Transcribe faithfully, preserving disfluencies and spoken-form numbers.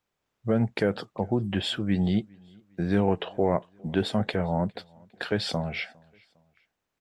vingt-quatre route de Souvigny, zéro trois, deux cent quarante Cressanges